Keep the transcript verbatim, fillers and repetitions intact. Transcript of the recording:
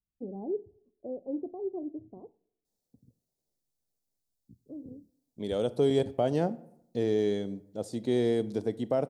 ¿Right? Eh, ¿En qué país ahorita estás? Ujú. Mira, ahora estoy en España, eh, así que desde aquí parto.